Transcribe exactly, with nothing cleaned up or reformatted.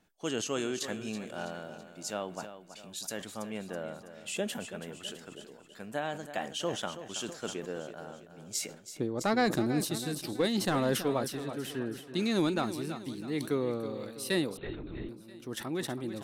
或者说由于产品呃比较晚，平时在这方面的宣传可能也不是特别多，可能大家的感受上不是特别的呃明显。对，我大概可能其实主观印象来说吧，其实就是钉钉的文档其实比那个现有的就常规产品的